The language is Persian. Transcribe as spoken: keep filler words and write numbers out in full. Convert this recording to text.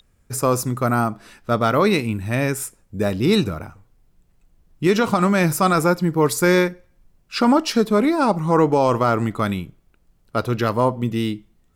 احساس میکنم و برای این حس دلیل دارم. یه جا خانم احسان ازت میپرسه شما چطوری ابرها رو بارور میکنی؟ و تو جواب میدی